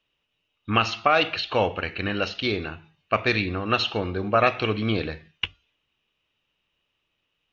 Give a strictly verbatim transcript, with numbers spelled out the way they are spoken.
Ma Spike scopre che nella schiena Paperino nasconde un barattolo di miele.